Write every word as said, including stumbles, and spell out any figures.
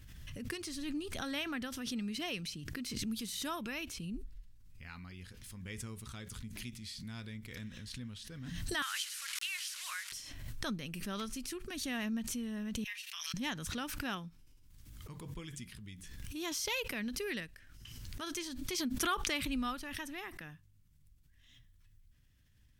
Kunst is natuurlijk niet alleen maar dat wat je in een museum ziet. Kunst is, moet je zo breed zien. Ja, maar je, van Beethoven ga je toch niet kritisch nadenken en, en slimmer stemmen? Nou, als je het voor het eerst hoort, dan denk ik wel dat het iets doet met, je, met, uh, met die hersenspan. Ja, dat geloof ik wel. Ook op politiek gebied? Ja, zeker, natuurlijk. Want het is, het is een trap tegen die motor en gaat werken.